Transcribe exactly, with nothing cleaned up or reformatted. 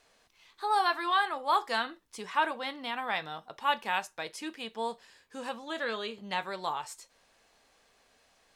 Hello everyone, welcome to How to Win NaNoWriMo, a podcast by two people who have literally never lost.